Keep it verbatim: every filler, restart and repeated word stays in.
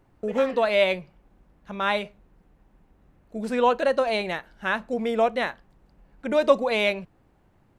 กูพึ่งตัวเองทำไมกูซื้อรถก็ได้ตัวเองเนี่ยฮะกูมีรถเนี่ยก็ด้วยตัวกูเอง